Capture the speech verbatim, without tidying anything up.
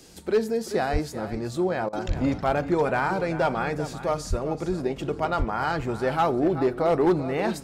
presidenciais na Venezuela. E para piorar ainda mais a situação, o presidente do Panamá, José Raúl, declarou nesta